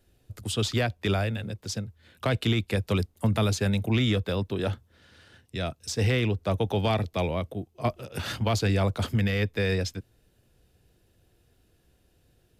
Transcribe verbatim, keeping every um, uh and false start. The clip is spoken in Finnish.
Että kun se olisi jättiläinen, että sen kaikki liikkeet oli, on tällaisia niin kuin liioiteltuja ja se heiluttaa koko vartaloa, kun vasen jalka menee eteen ja sitten